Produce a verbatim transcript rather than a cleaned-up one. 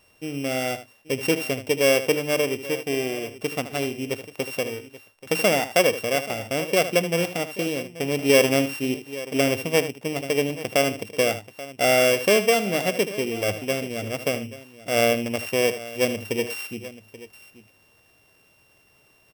انسبشن كده، كل مرة بتشوفه بتفهم حاجة جديدة في القصة. قصة معقدة بصراحة، كمان في أفلام مريحة نفسيا، كوميديا، رومانسي، اللي أنا بشوفها بتكون محتاجة إن أنت فعلا ترتاح. آه شايف بقى إن حتة الأفلام يعني مثلا آه منصات زي نتفليكس كده